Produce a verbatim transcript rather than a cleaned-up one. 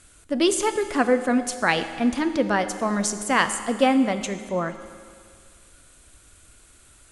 The beast had recovered from its fright, and tempted by its former success, again ventured forth.